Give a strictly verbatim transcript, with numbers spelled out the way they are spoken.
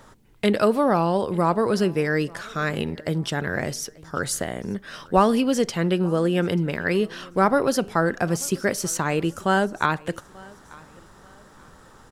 And overall, Robert was a very kind and generous person. While he was attending William and Mary, Robert was a part of a secret society club at the